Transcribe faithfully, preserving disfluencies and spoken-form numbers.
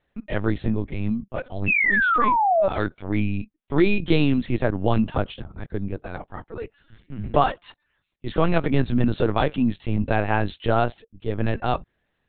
every single game, but only three straight, or three, three games he's had one touchdown. I couldn't get that out properly. Mm-hmm. But he's going up against a Minnesota Vikings team that has just given it up.